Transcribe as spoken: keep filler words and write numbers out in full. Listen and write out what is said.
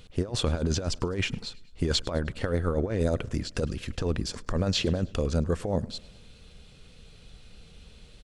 He also had his aspirations. He aspired to carry her away out of these deadly futilities of pronunciamentos and reforms.